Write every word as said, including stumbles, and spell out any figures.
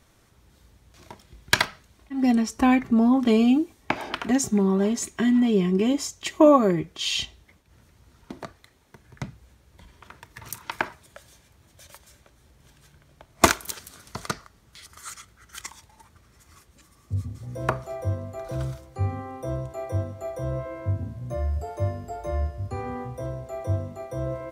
I'm gonna start molding the smallest and the youngest George.